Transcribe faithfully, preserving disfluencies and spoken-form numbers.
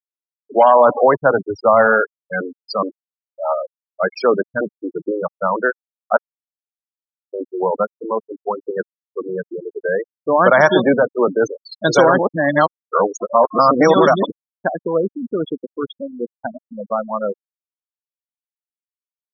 while I've always had a desire and some, uh, I show the tendencies of being a founder, I change the world. That's the most important thing for me at the end of the day. So but I have to do that through a business. And so aren't you now? Calculations, or is it the first thing that's kind of, you know, I want to